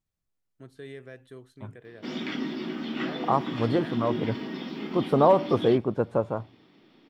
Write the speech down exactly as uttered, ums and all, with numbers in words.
मुझसे ये veg jokes नहीं करे जाते। आप मुझे सुनाओ फिर, कुछ सुनाओ तो सही, कुछ अच्छा सा।